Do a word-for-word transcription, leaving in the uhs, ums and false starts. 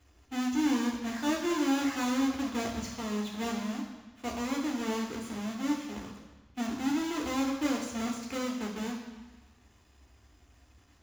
Indeed, I hardly know how we could get as far as Rome, for all the world is in a hayfield, and even the old horse must go thither.